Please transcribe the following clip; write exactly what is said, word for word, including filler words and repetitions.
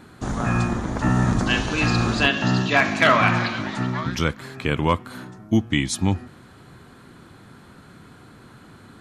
I am pleased to present mister Jack Kerouac. Jack Kerouac u pismu